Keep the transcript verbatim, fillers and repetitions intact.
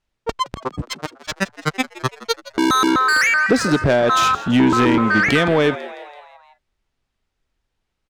This is a patch using the gamma wave